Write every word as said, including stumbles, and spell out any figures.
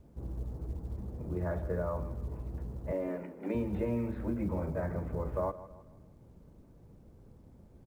We hashed it out. And me and James, we be going back and forth all